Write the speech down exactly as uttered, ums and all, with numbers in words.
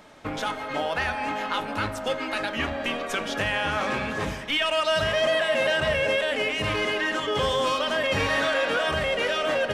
Modern, auf dem Tanzboden bei der Beauty zum Stern.